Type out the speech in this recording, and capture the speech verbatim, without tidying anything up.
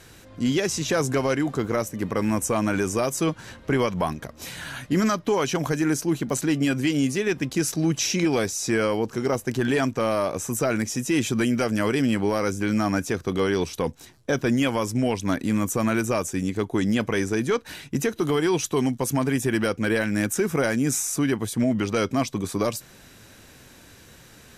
И я сейчас говорю как раз-таки про национализацию Приватбанка. Именно то, о чем ходили слухи последние две недели, таки случилось. Вот как раз-таки лента социальных сетей еще до недавнего времени была разделена на тех, кто говорил, что это невозможно и национализации никакой не произойдет. И те, кто говорил, что, ну, посмотрите, ребят, на реальные цифры, они, судя по всему, убеждают нас, что государство...